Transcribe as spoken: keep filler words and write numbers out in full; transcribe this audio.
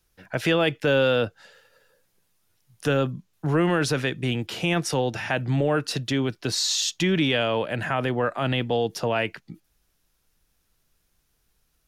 I feel like the the rumors of it being canceled had more to do with the studio and how they were unable to like